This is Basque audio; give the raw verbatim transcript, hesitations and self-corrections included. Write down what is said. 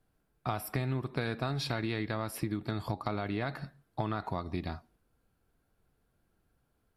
Azken urteetan saria irabazi duten jokalariak honakoak dira.